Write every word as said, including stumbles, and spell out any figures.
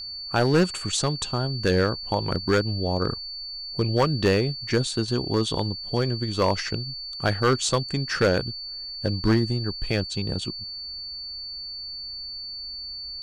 I lived for some time there upon my bread and water, when one day, just as it was on the point of exhaustion, I heard something tread, and breathing or panting as it